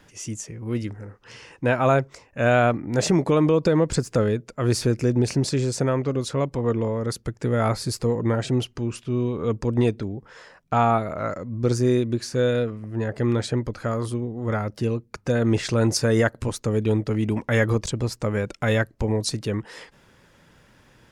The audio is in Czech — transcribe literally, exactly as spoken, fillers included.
Tisíci, uvidíme. No. Ne, ale e, naším úkolem bylo téma představit a vysvětlit. Myslím si, že se nám to docela povedlo, respektive já si z toho odnáším spoustu podnětů a brzy bych se v nějakém našem podcastu vrátil k té myšlence, jak postavit Jontový dům a jak ho třeba stavět a jak pomoci těm,